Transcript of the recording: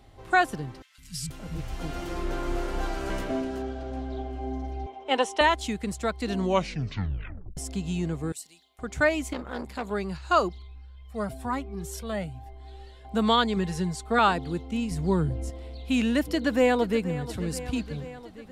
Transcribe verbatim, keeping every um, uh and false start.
president, and a statue constructed in Washington, Tuskegee University, portrays him uncovering hope for a frightened slave. The monument is inscribed with these words: "He lifted the veil of ignorance from his people